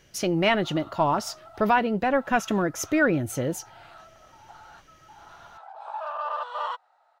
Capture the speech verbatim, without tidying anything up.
reducing management costs, providing better customer experiences,